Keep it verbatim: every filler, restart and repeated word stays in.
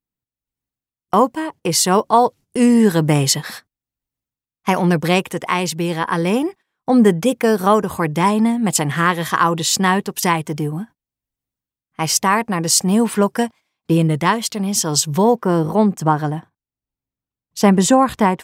Opa is zo al uren bezig. Hij onderbreekt het ijsberen alleen om de dikke rode gordijnen met zijn harige oude snuit opzij te duwen. Hij staart naar de sneeuwvlokken die in de duisternis als wolken ronddwarrelen. Zijn bezorgdheid